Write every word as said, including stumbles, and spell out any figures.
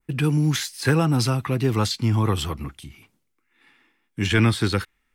domů zcela na základě vlastního rozhodnutí. Žena se za